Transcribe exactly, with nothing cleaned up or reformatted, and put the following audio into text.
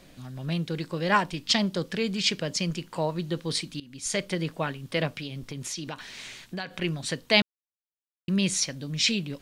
Al momento ricoverati centotredici pazienti Covid positivi, sette dei quali in terapia intensiva. Dal primo settembre messi a domicilio